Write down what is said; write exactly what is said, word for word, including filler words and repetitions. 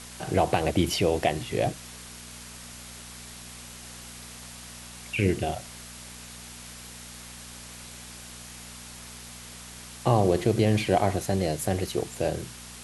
绕半个地球，感觉是的。哦，我这边是二十三点三十九分。